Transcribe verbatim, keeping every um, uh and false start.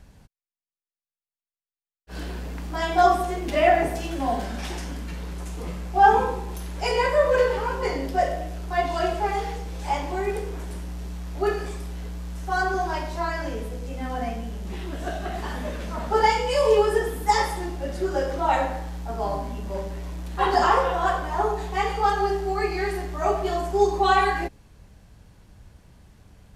My most embarrassing moment. Well, it never would have happened, but my boyfriend, Edward, wouldn't fondle my Charlies, if you know what I mean. But I knew he was obsessed with Petula Clark, of all people. And I thought, well, anyone with four years of parochial school choir could